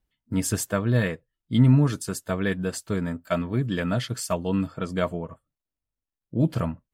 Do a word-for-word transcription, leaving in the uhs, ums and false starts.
не составляет и не может составлять достойной канвы для наших салонных разговоров. Утром,